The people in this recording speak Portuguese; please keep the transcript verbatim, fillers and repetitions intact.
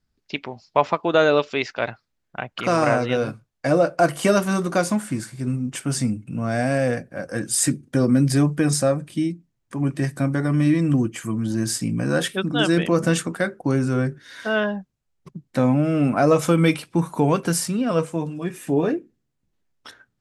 Tipo, qual faculdade ela fez, cara? Aqui no Brasil, né? Cara, ela aqui ela fez educação física, que não- tipo assim, não é, é- é- se pelo menos eu pensava que o intercâmbio era meio inútil, vamos dizer assim, mas acho Eu que inglês é também, importante em mano. qualquer coisa, né? É, Então, ela foi meio que por conta, assim, ela formou e foi.